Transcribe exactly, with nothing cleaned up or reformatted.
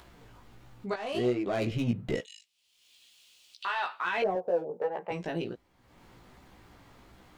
Right? It, like, he did. I I also didn't think that he was